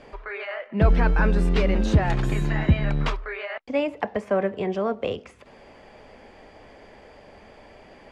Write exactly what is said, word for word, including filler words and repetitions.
No cap, I'm just getting checks. Is that inappropriate? Today's episode of Angela Bakes.